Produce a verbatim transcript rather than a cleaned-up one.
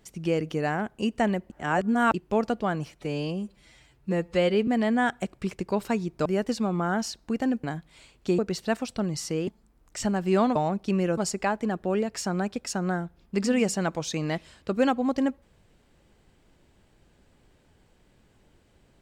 στην Κέρκυρα. Ήταν άδνα η πόρτα του ανοιχτή. Με περίμενε ένα εκπληκτικό φαγητό. Διά της μαμάς που ήταν πνα. Και που επιστρέφω στο νησί, ξαναβιώνω και μυρωδώ βασικά την απώλεια ξανά και ξανά. Δεν ξέρω για σένα πώς είναι. Το οποίο να πούμε ότι είναι